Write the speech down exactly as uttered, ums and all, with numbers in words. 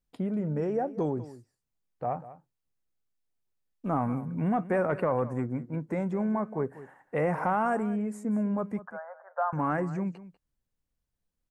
quilo e meio a dois, tá? Não, uma pedra. Aqui, ó, Rodrigo, entende uma coisa. É raríssimo uma picanha que dá mais de um quilo.